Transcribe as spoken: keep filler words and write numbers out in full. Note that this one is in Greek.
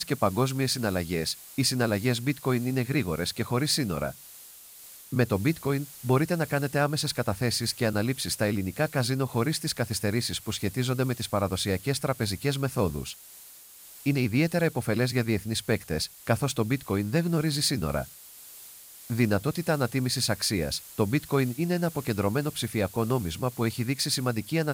και παγκόσμιες συναλλαγές, οι συναλλαγές Bitcoin είναι γρήγορες και χωρίς σύνορα. Με το Bitcoin μπορείτε να κάνετε άμεσες καταθέσεις και αναλήψεις στα ελληνικά καζίνο χωρίς τις καθυστερήσεις που σχετίζονται με τις παραδοσιακές τραπεζικές μεθόδους. Είναι ιδιαίτερα υποφελές για διεθνείς παίκτες, καθώς το Bitcoin δεν γνωρίζει σύνορα. Δυνατότητα ανατίμησης αξίας. Το Bitcoin είναι ένα αποκεντρωμένο ψηφιακό νόμισμα που έχει δείξει σημαντική ανατίμηση.